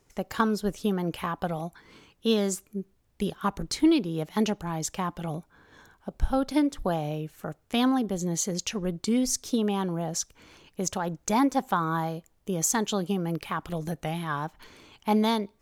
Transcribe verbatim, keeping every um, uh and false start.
that comes with human capital is the opportunity of enterprise capital, a potent way for family businesses to reduce key man risk is to identify the essential human capital that they have and then